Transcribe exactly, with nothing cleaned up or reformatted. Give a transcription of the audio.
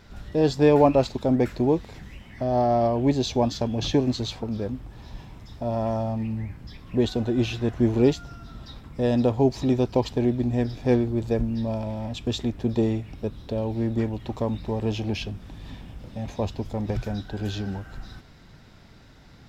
as they want us to come back to work. Uh, we just want some assurances from them um, based on the issues that we've raised, and uh, hopefully the talks that we've been have, having with them, uh, especially today, that uh, we'll be able to come to a resolution and for us to come back and to resume work.